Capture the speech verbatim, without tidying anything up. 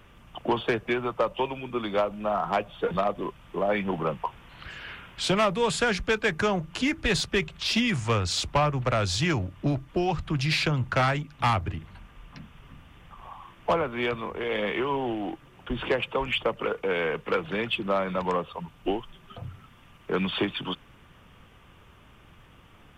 com certeza está todo mundo ligado na Rádio Senado lá em Rio Branco. Senador Sérgio Petecão, que perspectivas para o Brasil o Porto de Xangai abre? Olha, Adriano, é, eu fiz questão de estar pre, é, presente na inauguração do Porto. Eu não sei se você